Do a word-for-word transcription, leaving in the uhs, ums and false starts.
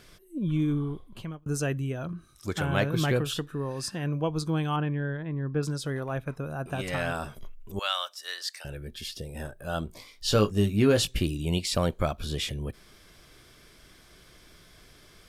you came up with this idea, which are uh, microscripts, microscript rules, and what was going on in your in your business or your life at the, at that yeah. time? Yeah, well, it is kind of interesting. Huh? Um, so the U S P, the unique selling proposition, which